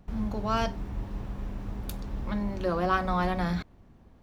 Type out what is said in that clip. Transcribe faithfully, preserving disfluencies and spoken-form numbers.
กูว่ามันเหลือเวลาน้อยแล้วนะ